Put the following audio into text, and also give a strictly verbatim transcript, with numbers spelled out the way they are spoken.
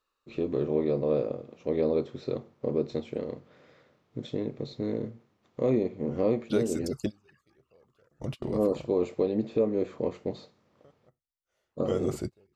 Ok, bah je regarderai, euh, je regarderai tout ça. Ah bah tiens, tu as continuer, passer. Ah oui, ah oui, Je dirais que punaise, c'est toi qui les as écrits, les paroles, carrément, tu vois, ah, je enfin. pourrais, je pourrais limite faire mieux, je crois, je pense. Ah Ouais, non, oui. c'est.